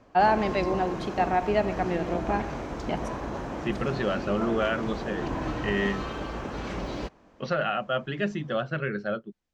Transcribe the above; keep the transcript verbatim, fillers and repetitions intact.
Me pego una duchita rápida, me cambio de ropa, ya está. Sí, pero si vas a un lugar, no sé, eh, o sea, a- aplica si te vas a regresar a tu